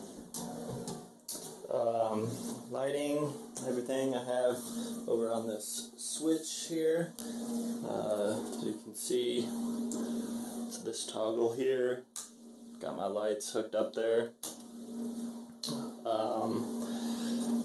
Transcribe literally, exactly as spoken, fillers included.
um, lighting, everything I have over on this switch here. Uh, as you can see, it's this toggle here. Got my lights hooked up there. Um,